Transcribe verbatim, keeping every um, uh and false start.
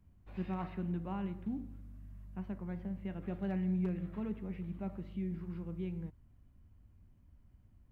préparation de balles et tout. Là, ça commence à en faire. Et puis après, dans le milieu agricole, tu vois, je dis pas que si un jour je reviens